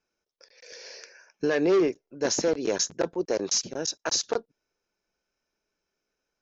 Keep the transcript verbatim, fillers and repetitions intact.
L'anell de sèries de potències es pot